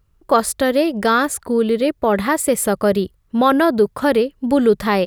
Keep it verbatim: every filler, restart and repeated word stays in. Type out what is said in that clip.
କଷ୍ଟରେ ଗାଁ ସ୍କୁଲରେ ପଢ଼ା ଶେଷ କରି, ମନ ଦୁଃଖରେ ବୁଲୁଥାଏ ।